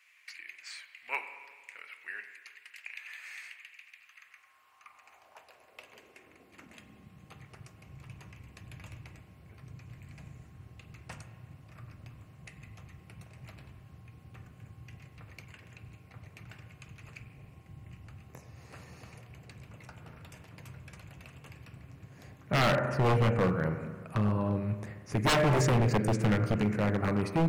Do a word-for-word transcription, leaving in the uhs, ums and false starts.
Let's do this. Whoa, that was weird. Alright, so there's my program. Um, it's exactly the same except this time I'm keeping track of how many students